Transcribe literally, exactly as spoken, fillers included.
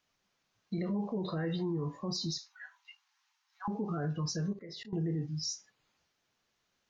Il rencontre à Avignon Francis Poulenc, qui l'encourage dans sa vocation de mélodiste.